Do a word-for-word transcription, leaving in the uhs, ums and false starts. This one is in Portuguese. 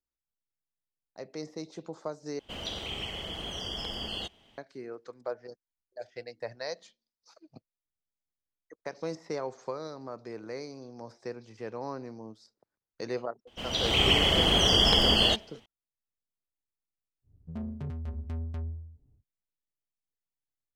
Aí pensei, tipo, fazer... Aqui, eu tô me baseando no que achei na internet. Eu quero conhecer Alfama, Belém, Mosteiro de Jerônimos, Elevador de Santa Rita, certo?